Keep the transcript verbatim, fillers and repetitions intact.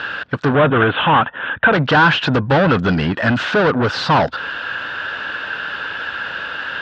If the weather is hot, cut a gash to the bone of the meat and fill it with salt.